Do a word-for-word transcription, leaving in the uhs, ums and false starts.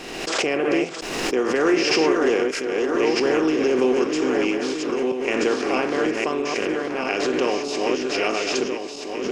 canopy. They're very short-lived. They rarely live over two weeks, and their primary function as adults is just to